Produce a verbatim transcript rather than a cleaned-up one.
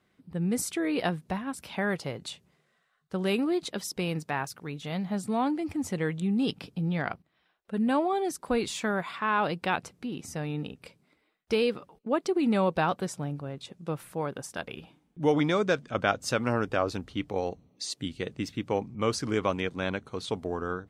The mystery of Basque heritage. The language of Spain's Basque region has long been considered unique in Europe, but no one is quite sure how it got to be so unique. Dave, what do we know about this language before the study? Well, we know that about seven hundred thousand people speak it. These people mostly live on the Atlantic coastal border